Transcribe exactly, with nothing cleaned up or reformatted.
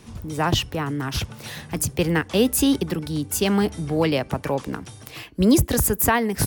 за шпионаж. А теперь на эти и другие темы более подробно. Министр социальных